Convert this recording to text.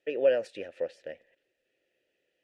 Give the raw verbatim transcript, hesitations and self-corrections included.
What else do you have for us today?